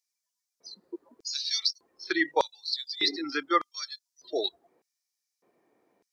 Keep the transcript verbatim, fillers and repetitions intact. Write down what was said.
The first three bubbles you twist in the bird body fall.